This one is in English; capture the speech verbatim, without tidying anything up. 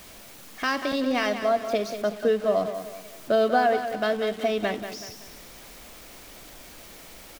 Having the advantage of approval, we're worried about repayments.